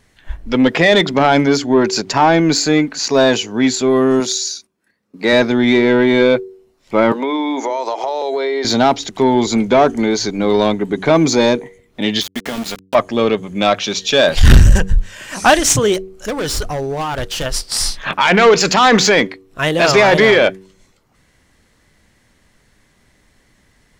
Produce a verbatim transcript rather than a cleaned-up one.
The mechanics behind this were it's a time sink slash resource gathering area. If I remove all the hallways and obstacles and darkness, it no longer becomes that, and it just becomes a fuckload of obnoxious chests. Honestly, there was a lot of chests. I know, it's a time sink! I know, That's the I idea! Know.